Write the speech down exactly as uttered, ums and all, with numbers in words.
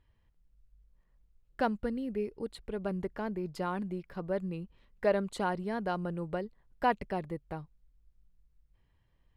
Company ਦੇ ਉੱਚ ਪ੍ਰਬੰਧਕਾਂ ਦੇ ਜਾਣ ਦੀ ਖ਼ਬਰ ਨੇ ਕਰਮਚਾਰੀਆਂ ਦਾ ਮਨੋਬਲ ਘੱਟ ਕਰ ਦਿੱਤਾ।